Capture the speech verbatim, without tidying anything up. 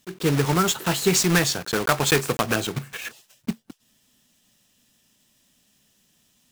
και ενδεχομένως θα χέσει μέσα, ξέρω, κάπως έτσι το φαντάζομαι.